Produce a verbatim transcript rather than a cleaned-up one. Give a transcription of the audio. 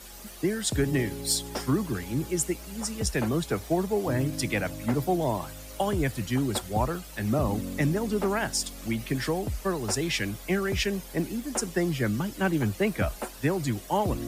There's good news. TruGreen is the easiest and most affordable way to get a beautiful lawn. All you have to do is water and mow, and they'll do the rest. Weed control, fertilization, aeration, and even some things you might not even think of. They'll do all of it.